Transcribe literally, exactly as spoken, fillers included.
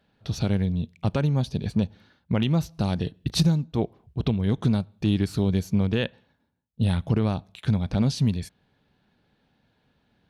とされるにあたりましてですね、まあ、リマスターで一段と音も良くなっているそうですので、いや、これは聞くのが楽しみです。